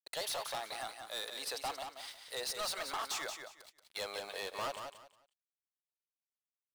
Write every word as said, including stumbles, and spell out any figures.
begrebsafklaring det her, øh, lige til at starte med. Øh, sådan noget som en martyr. Jamen, øh, martyr.